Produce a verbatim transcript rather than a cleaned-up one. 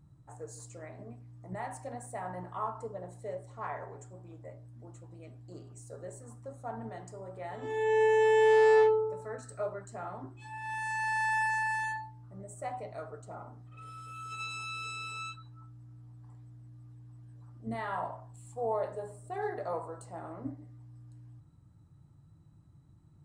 the string, and that's going to sound an octave and a fifth higher, which will be the which will be an E. So this is the fundamental again, the first overtone, and the second overtone. Now for the third overtone,